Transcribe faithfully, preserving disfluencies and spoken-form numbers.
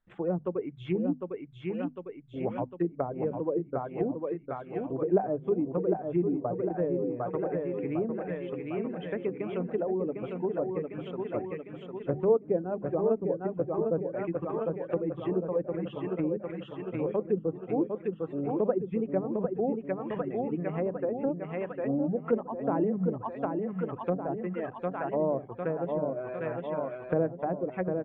فوقها طبقه جيلي طبقه جيلي طبقه جيلي وحطيت بعديها طبقه بعديها طبقه بعديها لا سوري طبقه جيلي وبعد كده طبقه كريم كريم مش فاكر كان شانتيه الاول ولا بسكوت ولا كان بس هو كان انا كنت عملت طبقتين بسكوت اكيد كنت عملت طبقه جيلي طبقه جيلي وحط البسكوت حط البسكوت طبقه جيلي كمان طبقه جيلي كمان طبقه جيلي النهايه بتاعتها النهايه بتاعتها وممكن اقطع عليهم ممكن اقطع عليهم ممكن اقطع عليهم اه حطها يا باشا ثلاث ساعات ولا حاجه